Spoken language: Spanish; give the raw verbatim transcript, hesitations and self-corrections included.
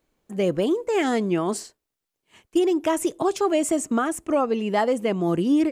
de veinte años tienen casi ocho veces más probabilidades de morir